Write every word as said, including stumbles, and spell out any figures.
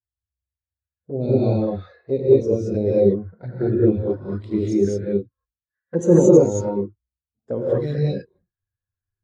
Well, it, it was a name. I could really hope more kids use it. Until next time, don't forget it.